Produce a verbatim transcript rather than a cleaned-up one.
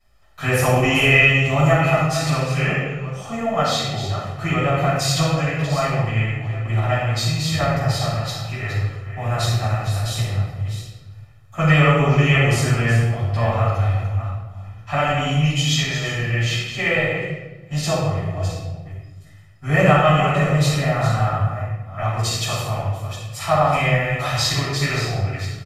그래서 우리의 연약한 지점들을 허용하시고 그 연약한 지점들을 통하여 우리, 우리 하나님의 진실함을 다시 한번 찾기를 원하신다는 사실입니다. 그런데 여러분, 우리의 모습은 어떠한가요? 하나님이 이미 주신 은혜들을 쉽게 잊어버리는 것입니다. 왜 나만 이렇게 헌신해야 하나 라고 지쳐서 사방에 가시를 찌르고